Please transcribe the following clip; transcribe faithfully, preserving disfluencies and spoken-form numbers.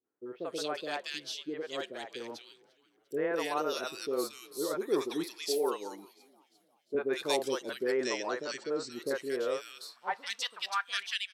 or something like that. Give it right back to them. They had a lot of episodes. I think there was at least four of them that they called like a day in the life episodes. Did you catch any of those? I didn't get to watch any